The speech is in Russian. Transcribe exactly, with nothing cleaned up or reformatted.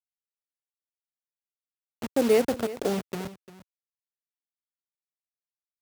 лето как осень